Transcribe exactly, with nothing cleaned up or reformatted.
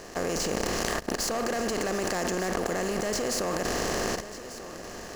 આવે છે. સો ગ્રામ જેટલા મેં કાજુના ટુકડા લીધા છે. સો ગ્રામ